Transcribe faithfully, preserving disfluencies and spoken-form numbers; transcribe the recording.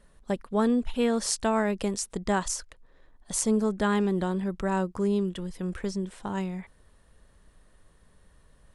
Like one pale star against the dusk, a single diamond on her brow gleamed with imprisoned fire.